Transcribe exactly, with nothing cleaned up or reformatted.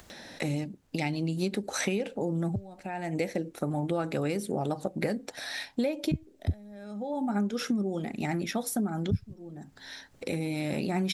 آه، يعني نيته خير، وان هو فعلا داخل في موضوع جواز وعلاقة بجد، لكن آه، هو ما عندوش مرونة، يعني شخص ما عندوش مرونة. آه، يعني